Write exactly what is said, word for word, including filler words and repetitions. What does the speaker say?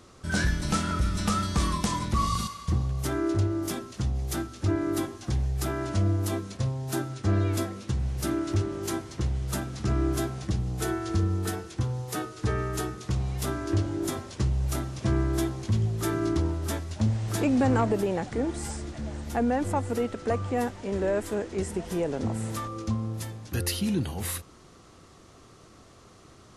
Ik ben Adelina Kums en mijn favoriete plekje in Leuven is de Gelenhof. Het Gelenhof